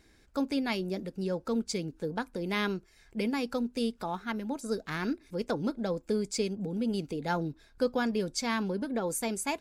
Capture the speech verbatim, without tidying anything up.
Công ty này nhận được nhiều công trình từ Bắc tới Nam. Đến nay, công ty có hai mươi mốt dự án với tổng mức đầu tư trên bốn mươi nghìn tỷ đồng. Cơ quan điều tra mới bước đầu xem xét